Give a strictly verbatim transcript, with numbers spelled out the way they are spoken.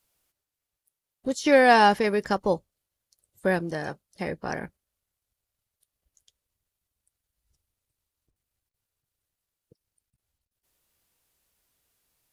What's your uh, favorite couple from the Harry Potter?